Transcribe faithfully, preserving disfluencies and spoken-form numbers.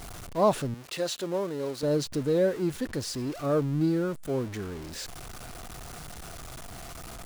Often, testimonials as to their efficacy are mere forgeries.